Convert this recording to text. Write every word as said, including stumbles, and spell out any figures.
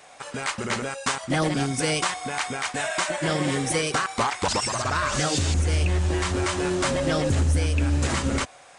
No music, no music, no music, no music.